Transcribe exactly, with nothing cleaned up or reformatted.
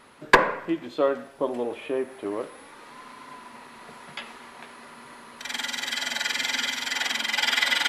he decided to put a little shape to it.